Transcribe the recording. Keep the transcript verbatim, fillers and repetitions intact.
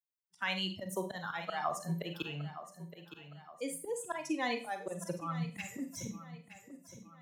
tiny pencil thin eyebrows and thinking, and thinking, is this nineteen ninety-five Gwen Stefani?